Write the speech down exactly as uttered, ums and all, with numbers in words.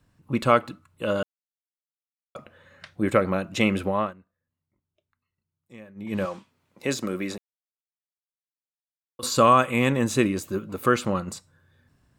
We talked, uh, we were talking about James Wan and, you know, his movies. Saw and Insidious, the, the first ones,